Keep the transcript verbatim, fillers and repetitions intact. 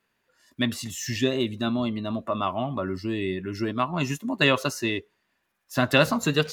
Même si le sujet est évidemment éminemment pas marrant, bah, le jeu est le jeu est marrant et justement d'ailleurs ça c'est c'est intéressant de se dire